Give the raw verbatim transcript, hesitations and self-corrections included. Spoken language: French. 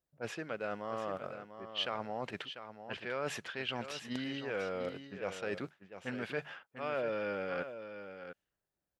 Passez madame, hein, euh, vous êtes charmante et tout. Elle fait, oh, c'est très gentil, euh, de dire ça et tout. Elle me fait, oh, euh,